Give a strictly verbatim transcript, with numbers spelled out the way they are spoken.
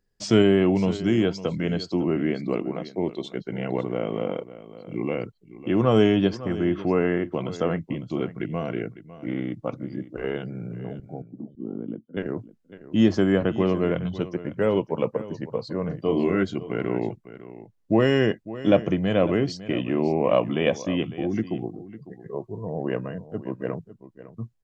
Hace unos días también estuve viendo algunas fotos que tenía guardada en el celular y una de ellas que vi fue cuando estaba en quinto de primaria y participé en un concurso de deletreo y ese día recuerdo que gané un certificado por la participación y todo eso, pero fue la primera vez que yo hablé así en público, con el micrófono, obviamente, porque era un